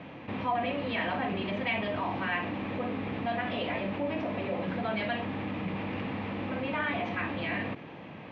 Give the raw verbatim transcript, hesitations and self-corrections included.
พอมันไม่มีอ่ะแล้วแบบอยู่ดีนักแสดงเดินออกมาคนแล้วนางเอกอ่ะยังพูดไม่จบประโยคคือตอนนี้มันมันไม่ได้อ่ะฉากเนี้ย